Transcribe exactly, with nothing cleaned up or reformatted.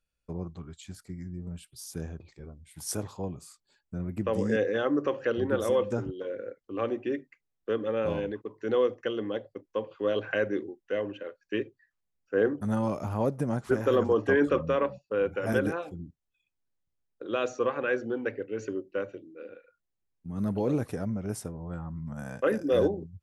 برضه التشيز كيك دي مش بالساهل كده، مش بالساهل خالص. ده انا بجيب طب يا دقيق يا عم، طب خلينا واجيب الاول في زبده. ال- في الهاني كيك. فاهم، انا اه، يعني كنت ناوي اتكلم معاك في الطبخ بقى، الحادق وبتاع ومش عارف ايه. فاهم. انا هودي معاك في اي انت حاجه في لما قلت لي انت الطبخ عموما. بتعرف الحادق في تعملها، ال... لا الصراحه انا عايز منك الريسيبي بتاعت ال- ما انا بقول لك يا عم الرسم اهو يا عم. طيب ما آه، اقول.